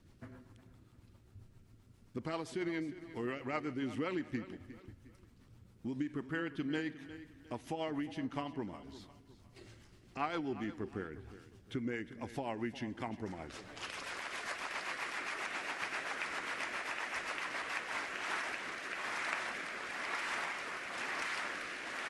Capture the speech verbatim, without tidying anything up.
The Palestinian, or rather the Israeli people, will be prepared to make a far-reaching compromise. I will be prepared to make a far-reaching compromise.